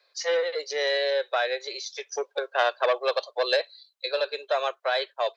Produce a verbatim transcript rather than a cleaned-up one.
হচ্ছে এই যে বাইরে যে স্ট্রিট ফুড খাবারগুলোর কথা বললে, এগুলো কিন্তু আমার প্রায় খাওয়া